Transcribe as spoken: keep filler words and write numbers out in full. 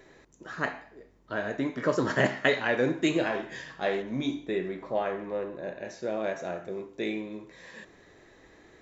height I I think because of my height I don't think I I meet the requirement a~ as well as I don't think